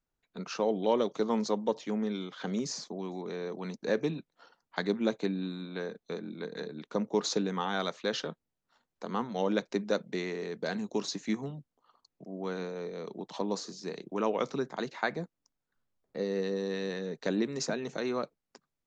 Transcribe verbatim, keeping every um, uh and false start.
ان شاء الله لو كده نظبط يوم الخميس و... و- ونتقابل. هجيب لك ال... ال... الكام كورس اللي معايا على فلاشة. تمام، واقول لك تبدأ ب... بأنهي كورس فيهم و... وتخلص ازاي. ولو عطلت عليك حاجة، آه، كلمني، سألني في اي وقت.